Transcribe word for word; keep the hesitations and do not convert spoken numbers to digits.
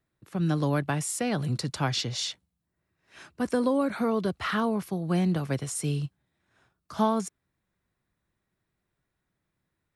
from the Lord by sailing to Tarshish. But the Lord hurled a powerful wind over the sea, causing